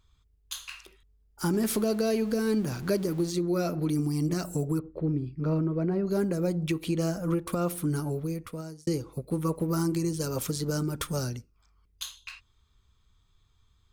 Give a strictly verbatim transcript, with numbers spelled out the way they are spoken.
Ameefuga ga Uganda gajaguzibwa buli mwenda ogw'ekkumi nga wano bannayuganda bajjukira lwe twafuna obwetwaze okuva ku Bangereza abafuzi b'amatwale.